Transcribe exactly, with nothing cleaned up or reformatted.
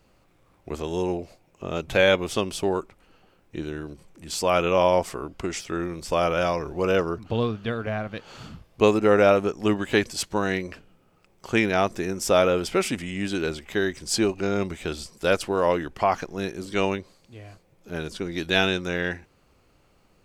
with a little uh, tab of some sort. Either you slide it off or push through and slide out or whatever. Blow the dirt out of it. Blow the dirt out of it, lubricate the spring, clean out the inside of it, especially if you use it as a carry conceal gun, because that's where all your pocket lint is going. Yeah. And it's going to get down in there.